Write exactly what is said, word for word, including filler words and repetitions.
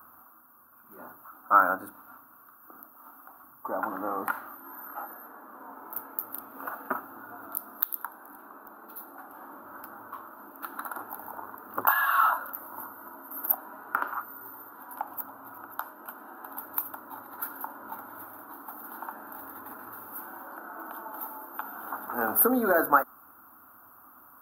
Yeah. Alright, I'll just grab one of those. And some of you guys might